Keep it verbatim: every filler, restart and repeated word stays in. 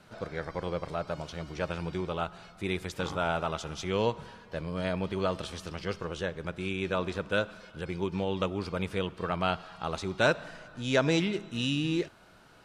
perquè recordo haver parlat amb el senyor Pujadas a motiu de la Fira i Festes de, de l'Ascensió, també a motiu d'altres festes majors, però vaja, aquest matí del dissabte ens ha vingut molt de gust venir a fer el programa a la ciutat, i amb ell i